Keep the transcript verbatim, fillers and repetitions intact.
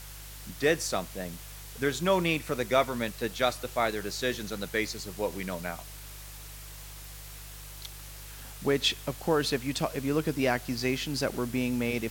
did something, there's no need for the government to justify their decisions on the basis of what we know now. Which, of course, if you talk, if you look at the accusations that were being made, if